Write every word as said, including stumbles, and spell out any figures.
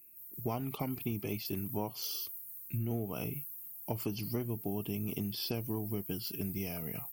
One company based in Voss, Norway, offers riverboarding in several rivers in the area.